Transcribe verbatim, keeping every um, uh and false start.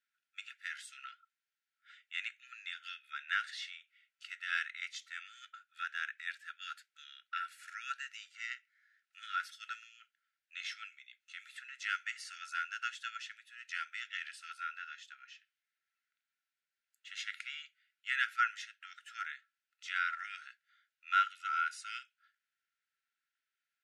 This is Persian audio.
میگه پرسونا، یعنی اون نقاب و نقشی که در اجتماع و در ارتباط با افراد دیگه ما از خودمون نشون میدیم که میتونه جنبه سازنده داشته باشه، میتونه جنبه غیر سازنده داشته باشه. چه شکلی یه نفر میشه دکتر، جراح مغز و اعصاب